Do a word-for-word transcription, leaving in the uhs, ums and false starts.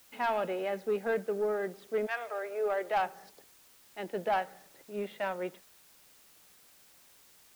Mentality, as we heard the words, remember you are dust, and to dust you shall return.